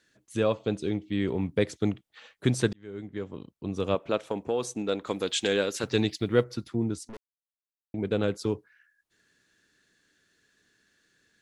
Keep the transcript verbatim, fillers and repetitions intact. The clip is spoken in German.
sehr oft, wenn es irgendwie um Backspin-Künstler, die wir irgendwie auf unserer Plattform posten, dann kommt halt schnell, ja, es hat ja nichts mit Rap zu tun, das mir dann halt so,